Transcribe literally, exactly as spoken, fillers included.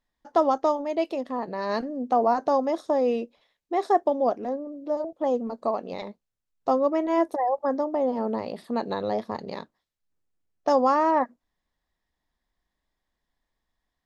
แต่ว่าตองไม่ได้เก่งขนาดนั้น แต่ว่าตองไม่เคยไม่เคยโปรโมทเรื่องเรื่องเพลงมาก่อนไงตองก็ไม่แน่ใจว่ามันต้องไปแนวไหนขนาดนั้นเลยค่ะเนี่ยแต่ว่า